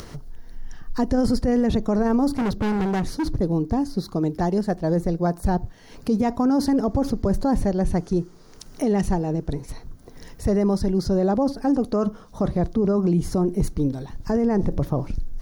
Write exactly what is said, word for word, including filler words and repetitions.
A todos ustedes les recordamos que nos pueden mandar sus preguntas, sus comentarios a través del WhatsApp que ya conocen o, por supuesto, hacerlas aquí en la sala de prensa. Cedemos el uso de la voz al doctor Jorge Arturo Glisson Espíndola. Adelante, por favor.